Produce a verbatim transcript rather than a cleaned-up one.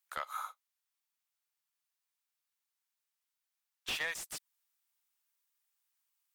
ках. Часть